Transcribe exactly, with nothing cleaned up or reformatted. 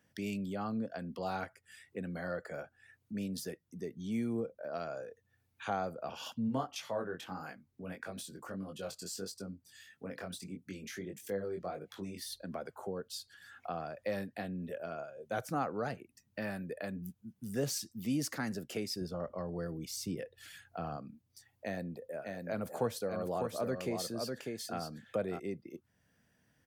being young and Black in America means that that you uh, have a much harder time when it comes to the criminal justice system, when it comes to being treated fairly by the police and by the courts, uh, and and uh, that's not right. And and this these kinds of cases are are where we see it. Um, and, uh, and and of course there are a lot of other cases, other cases, um, but it. it, it